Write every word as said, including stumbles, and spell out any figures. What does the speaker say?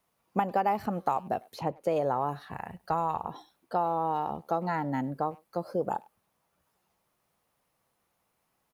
มันก็ได้คำตอบแบบชัดเจนแล้วอะค่ะ ก็ ก็ ก็งานนั้นก็ ก็คือแบบ